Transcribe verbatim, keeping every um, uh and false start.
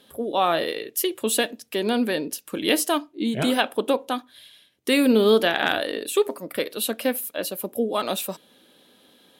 bruger ti procent genanvendt polyester i ja. de her produkter. Det er jo noget, der er super konkret, og så kan altså forbrugeren også få